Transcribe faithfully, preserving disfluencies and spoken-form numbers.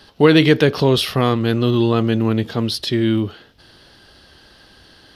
where they get their clothes from and Lululemon when it comes to